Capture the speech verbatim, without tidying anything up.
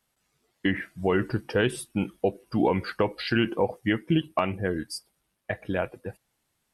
Ich wollte testen, ob du am Stoppschild auch wirklich anhältst, erklärte der Fahrer.